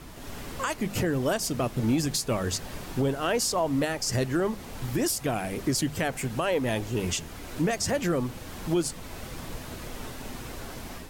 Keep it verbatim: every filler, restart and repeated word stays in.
I could care less about the music stars. When I saw Max Headroom, this guy is who captured my imagination. Max Headroom was